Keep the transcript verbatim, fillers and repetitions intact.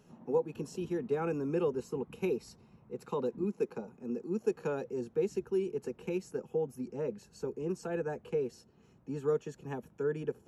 And what we can see here down in the middle, this little case, it's called a ootheca. And the ootheca is basically, it's a case that holds the eggs. So inside of that case, these roaches can have thirty to